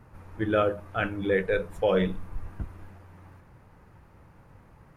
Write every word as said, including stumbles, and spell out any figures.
Villard and later Foyle.